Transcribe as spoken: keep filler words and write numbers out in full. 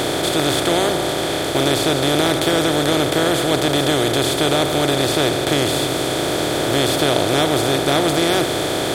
to the storm. When they said, do you not care that we're going to perish? What did he do? He just stood up. What did he say? Peace, be still. And that was the, that was the answer.